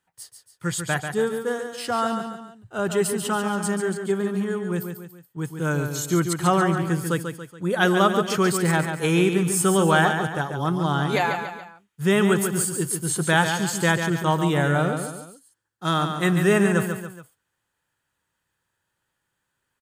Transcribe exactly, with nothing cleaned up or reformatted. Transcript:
perspective that Sean, uh, Jason Sean Alexander has given in here with with uh, Stewart's coloring, because it's like we I love the choice to have Abe in silhouette with that one line. Yeah. Then with the, it's the Sebastian statue with all the arrows, um, and then in the